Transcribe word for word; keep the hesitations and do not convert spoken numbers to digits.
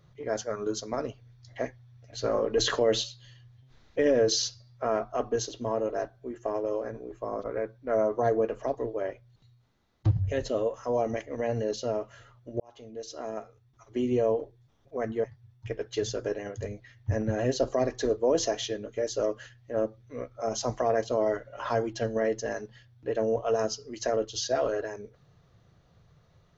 you guys are going to lose some money. Okay, so this course is uh, a business model that we follow, and we follow that the uh, right way, the proper way. Okay, so what I recommend is uh, watching this uh, video when you get the gist of it and everything. And uh, here's a product to avoid section. Okay, so you know uh, some products are high return rates and they don't allow retailer to sell it, and